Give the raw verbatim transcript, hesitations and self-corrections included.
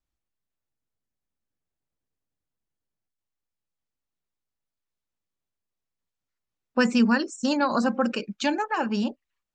Pues igual sí, ¿no? O sea, porque yo no la vi,